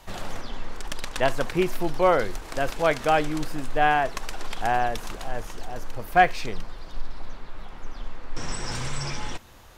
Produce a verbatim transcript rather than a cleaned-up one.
That's a peaceful bird. That's why God uses that as, as, as perfection.